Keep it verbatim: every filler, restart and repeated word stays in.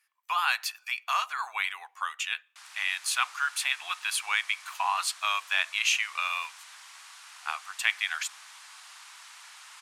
But the other way to approach it, and some groups handle it this way because of that issue of uh, protecting our